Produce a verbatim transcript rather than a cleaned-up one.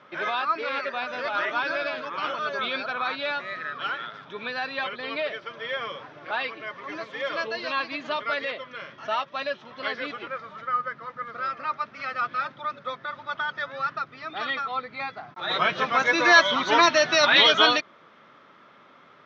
इस बात की पीएम करवाइए आप, जिम्मेदारी आप लेंगे। भाई सूचना दी साहब, पहले साहब पहले सूचना दी थी, प्रार्थना पत्र दिया जाता है, तुरंत डॉक्टर को बताते, वो आता पीएम। मैंने कॉल किया था, सूचना देते एप्लीकेशन।